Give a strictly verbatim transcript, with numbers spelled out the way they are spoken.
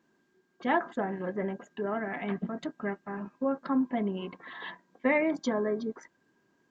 Jackson was an explorer and photographer who accompanied various geologic